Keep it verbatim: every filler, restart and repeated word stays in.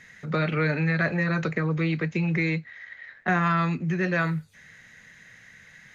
Dabar nėra, nėra tokia labai ypatingai um, didelė